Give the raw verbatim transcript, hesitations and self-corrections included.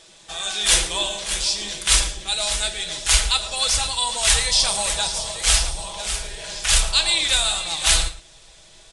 بلا نبینیم عباسم آماده شهادت امیرم